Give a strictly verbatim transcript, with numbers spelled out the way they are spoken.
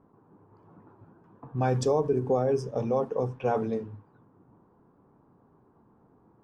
My job requires a lot of traveling.